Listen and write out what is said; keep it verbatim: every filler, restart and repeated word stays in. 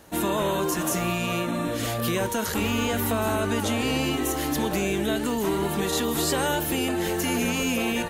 פוצצים, כי את הכי יפה בג'ינס, צמודים לגוף משופשפים, תהי